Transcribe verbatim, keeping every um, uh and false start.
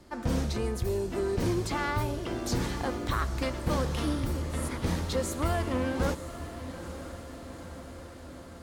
Blue jeans real good and tight, a pocket full of keys, just wouldn't look